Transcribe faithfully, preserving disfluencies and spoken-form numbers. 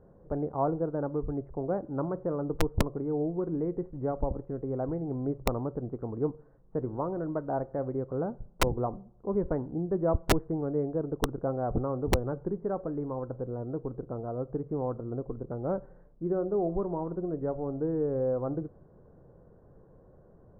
பண்ணி ஆளுங்கிறத நம்பர் பண்ணிச்சுக்கோங்க. நம்ம சேனல் வந்து போஸ்ட் பண்ணக்கூடிய ஒவ்வொரு லேட்டஸ்ட் ஜாப் ஆப்பர்ச்சுனிட்டி எல்லாமே நீங்கள் மிஸ் பண்ணாமல் தெரிஞ்சுக்க முடியும். சரி வாங்க நண்பர், டேரெக்டாக வீடியோக்குள்ளே போகலாம். Okay fine. இந்த ஜாப் போஸ்டிங் வந்து எங்கேருந்து கொடுத்துருக்காங்க அப்படின்னா வந்து பார்த்தீங்கன்னா திருச்சிராப்பள்ளி மாவட்டத்திலேருந்து கொடுத்துருக்காங்க. அதாவது திருச்சி மாவட்டத்திலேருந்து கொடுத்துருக்காங்க. இது வந்து ஒவ்வொரு மாவட்டத்துக்கும் இந்த ஜாப் வந்து வந்து